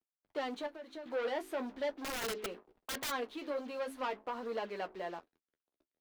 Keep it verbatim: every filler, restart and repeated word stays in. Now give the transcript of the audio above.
त्यांच्याकडच्या गोळ्या संपल्यात म्हणाले ते. आता आणखी दोन दिवस वाट पाहावी लागेल आपल्याला.